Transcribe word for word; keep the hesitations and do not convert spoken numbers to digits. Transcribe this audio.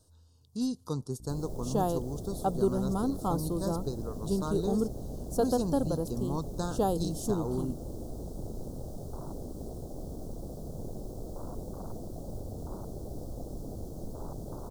Y contestando con mucho gusto sus llamadas telefónicas, Pedro Rosales, Luis Enrique Mota y Saúl.